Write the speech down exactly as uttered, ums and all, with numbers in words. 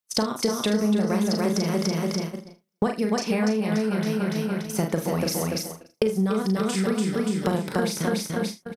Stop, Stop disturbing the rest of the dead. dead, dead. What you're what tearing, tearing, tearing, tearing, said the voice, is not, not a tree, but a person.